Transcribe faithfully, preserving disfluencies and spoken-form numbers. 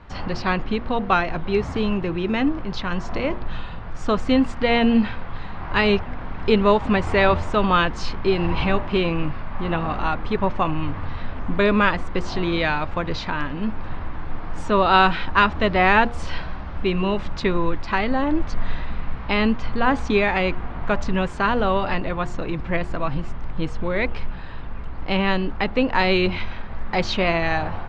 the Shan people by abusing the women in Shan state. So since then I involved myself so much in helping, you know, uh, people from Burma, especially uh, for the Shan. So uh, after that we moved to Thailand, and last year I got to know Salo and I was so impressed about his his work, and I think I I share